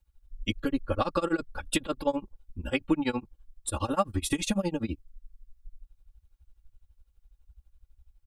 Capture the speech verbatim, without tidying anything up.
ఇక్కడి కళాకారుల ఖచ్చితత్వం, నైపుణ్యం చాలా విశేషమైనవి.